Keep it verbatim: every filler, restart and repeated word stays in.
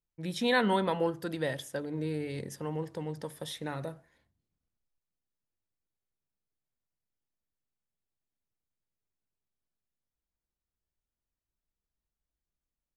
vicina a noi ma molto diversa, quindi sono molto molto affascinata.